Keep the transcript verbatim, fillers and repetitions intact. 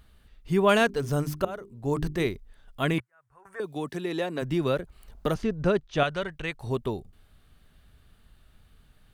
हिवाळ्यात झंस्कार गोठते आणि या भव्य गोठलेल्या नदीवर प्रसिद्ध चादर ट्रेक होतो.